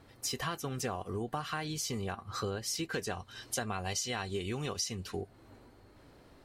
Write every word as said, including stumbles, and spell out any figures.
其他宗教如巴哈伊信仰和锡克教在马来西亚也拥有信徒。